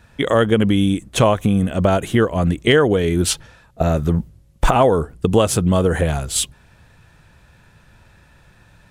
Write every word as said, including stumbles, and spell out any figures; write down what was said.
We are going to be talking about here on the airwaves uh, the power the Blessed Mother has.